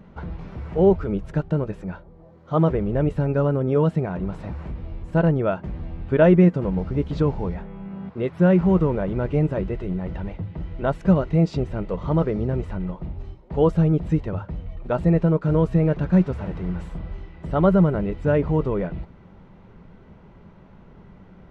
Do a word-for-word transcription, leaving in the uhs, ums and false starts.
多く見つかったのですが、浜辺美波さん側の匂わせがありません。さらにはプライベートの目撃情報や熱愛報道が今現在出ていないため、那須川天心さんと浜辺美波さんの交際についてはガセネタの可能性が高いとされています。さまざまな熱愛報道や